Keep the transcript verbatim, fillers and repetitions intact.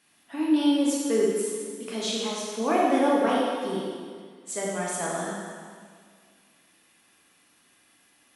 "Her name is Boots, because she has four little white feet," said Marcella.